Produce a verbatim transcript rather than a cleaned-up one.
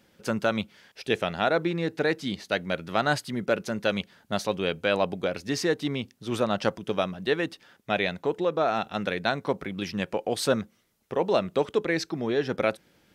Štefan Harabín je tretí s takmer dvanásť percent, nasleduje Béla Bugár s desiatimi, Zuzana Čaputová má deväť, Marian Kotleba a Andrej Danko približne po osem. Problém tohto prieskumu je, že prac...